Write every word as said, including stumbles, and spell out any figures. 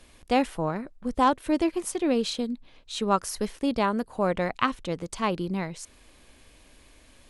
Therefore, without further consideration, she walked swiftly down the corridor after the tidy nurse.